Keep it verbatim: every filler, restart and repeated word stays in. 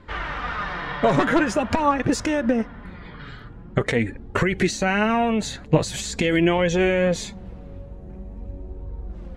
Oh my god, it's that pipe, it scared me. Okay, creepy sounds, lots of scary noises.